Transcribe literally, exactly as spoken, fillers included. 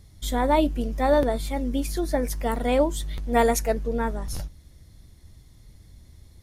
Arrebossada i pintada deixant vistos els carreus de les cantonades.